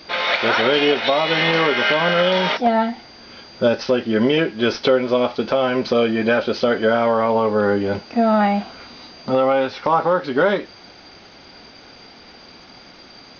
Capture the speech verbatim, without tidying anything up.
If the radio's bothering you or the phone rings? Yeah. That's like your mute just turns off the time, so you'd have to start your hour all over again. Why? Otherwise, the clock works great.